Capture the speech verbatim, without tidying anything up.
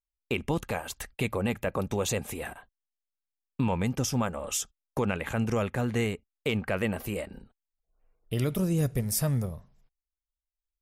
el podcast que conecta con tu esencia. Momentos Humanos, con Alejandro Alcalde en Cadena cien. El otro día pensando,